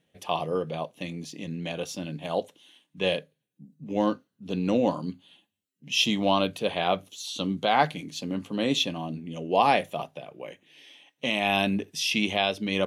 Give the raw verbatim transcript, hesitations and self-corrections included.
taught her about things in medicine and health that weren't the norm. She wanted to have some backing, some information on, you know, why I thought that way. And she has made a